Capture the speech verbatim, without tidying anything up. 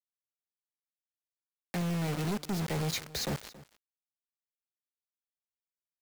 Аниме «Великий из бродячих псов».